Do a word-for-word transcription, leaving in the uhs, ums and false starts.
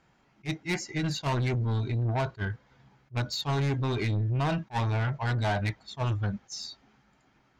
It is insoluble in water, but soluble in nonpolar organic solvents.